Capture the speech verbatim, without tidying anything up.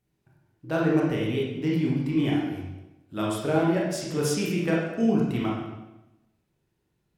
Dalle materie degli ultimi anni. L'Australia si classifica ultima